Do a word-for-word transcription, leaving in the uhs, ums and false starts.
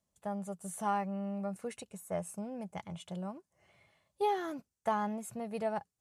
dann sozusagen beim Frühstück gesessen mit der Einstellung. Ja, und dann ist mir wieder